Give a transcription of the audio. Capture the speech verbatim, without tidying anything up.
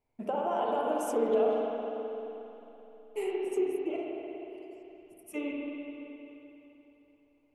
Dada al lado suyo. Sí, sí, sí.